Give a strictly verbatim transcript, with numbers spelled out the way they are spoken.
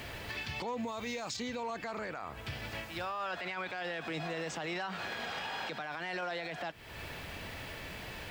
¿Cómo había sido la carrera? Yo lo tenía muy claro desde, desde salida, que para ganar el oro había que estar